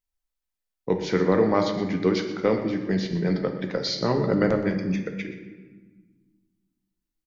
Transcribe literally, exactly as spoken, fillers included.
Observar o máximo de dois campos de conhecimento da aplicação é meramente indicativo.